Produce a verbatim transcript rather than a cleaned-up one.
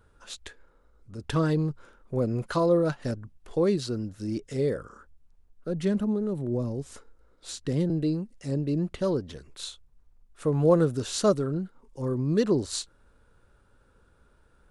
The time when cholera had poisoned the air, a gentleman of wealth, standing, and intelligence, from one of the southern or middle